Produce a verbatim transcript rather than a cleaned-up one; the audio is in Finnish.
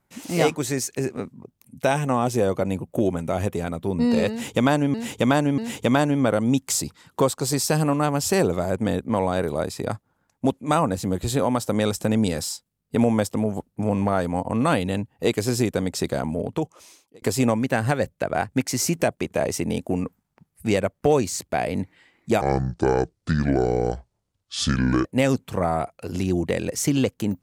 Joo. Ei kun siis, tämähän on asia, joka niinku kuumentaa heti aina tunteet. Mm. Ja, mä en, mm. ja, mä en, mm. ja mä en ymmärrä miksi, koska siis sehän on aivan selvää, että me, me ollaan erilaisia. Mutta mä oon esimerkiksi omasta mielestäni mies. Ja mun mielestä mun, mun vaimo on nainen, eikä se siitä miksikään muutu. Eikä siinä ole mitään hävettävää. Miksi sitä pitäisi niin kuin viedä poispäin ja antaa tilaa sille neutraaliudelle, sillekin